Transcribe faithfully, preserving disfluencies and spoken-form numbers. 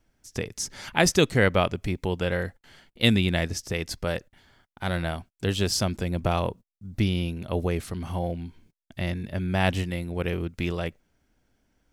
States. I still care about the people that are in the United States, but I don't know. There's just something about being away from home and imagining what it would be like